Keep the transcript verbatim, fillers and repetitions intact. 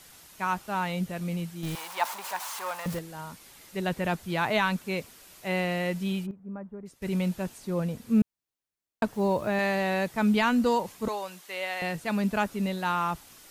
in termini di, di applicazione della, della terapia e anche eh, di, di maggiori sperimentazioni. Ecco, eh, cambiando fronte, eh, siamo entrati nella